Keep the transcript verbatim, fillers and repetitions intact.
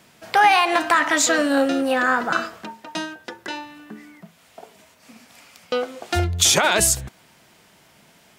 To je jedna taka žrnjava. Čas